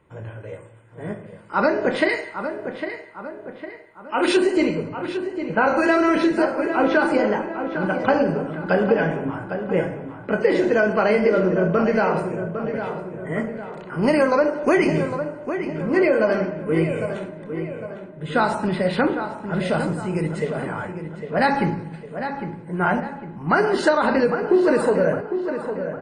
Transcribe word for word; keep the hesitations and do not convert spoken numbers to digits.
അവനറിയാം. അവൻ പക്ഷേ അവൻ പക്ഷേ അവൻ പക്ഷേ അവിശ്വസിച്ചിരിക്കും. അവിശ്വസിച്ചിരിക്കും യഥാർത്ഥത്തിൽ അവൻ അവിശ്വാസിയല്ല. കൽബിലാണ് കൽബിലാണ് പ്രത്യക്ഷത്തിൽ അവൻ പറയേണ്ടി വന്നു നിർബന്ധിതാവസ്ഥ. അങ്ങനെയുള്ളവൻ ഒഴുകി അങ്ങനെയുള്ളവൻ ഒഴുകി വിശ്വാസത്തിന് ശേഷം അവിശ്വാസം സ്വീകരിച്ച് വരാക്കിൻ വരാക്കിൻ എന്നാൽ മൻ ശറഹ ബിൽ കുഫ്രി സദറൻ